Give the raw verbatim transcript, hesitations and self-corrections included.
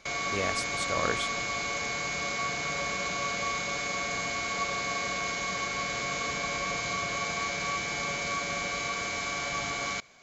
Yes, the stars.